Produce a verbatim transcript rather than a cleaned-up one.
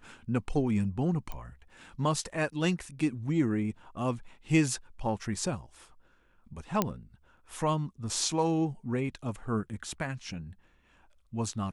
Napoleon Bonaparte must at length get weary of his paltry self. But Helen, from the slow rate of her expansion, was not